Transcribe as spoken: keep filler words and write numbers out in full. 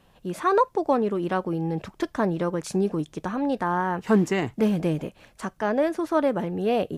이 산업보건의로 일하고 있는 독특한 이력을 지니고 있기도 합니다. 현재? 네네네. 작가는 소설의 말미에 이